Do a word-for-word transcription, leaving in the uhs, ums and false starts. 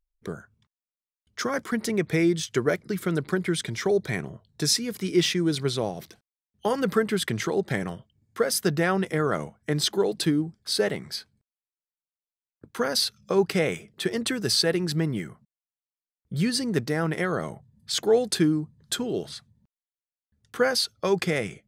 Try printing a page directly from the printer's control panel to see if the issue is resolved. On the printer's control panel, press the down arrow and scroll to Settings. Press OK to enter the Settings menu. Using the down arrow, scroll to Tools. Press OK